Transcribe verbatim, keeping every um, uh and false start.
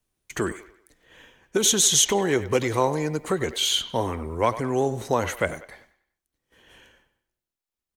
History. This is the story of Buddy Holly and the Crickets on Rock and Roll Flashback.